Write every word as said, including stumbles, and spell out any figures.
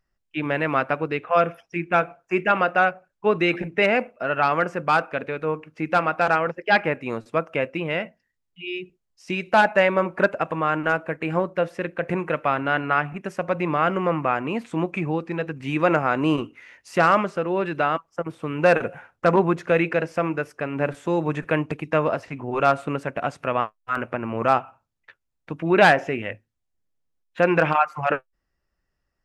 कि मैंने माता को देखा और सीता सीता माता को देखते हैं रावण से बात करते हो, तो सीता माता रावण से क्या कहती हैं उस वक्त? कहती हैं कि सीता तैमम कृत अपमाना कटिहौ तब सिर कठिन कृपाना नाहित सपदि मानुमम बानी सुमुखी होती न जीवन हानि श्याम सरोज दाम सम सुंदर तबु भुज करी कर सम दस कंधर सो भुज कंठ की तव असि घोरा सुन सट अस प्रवान पन मोरा। तो पूरा ऐसे ही है, चंद्रहास हर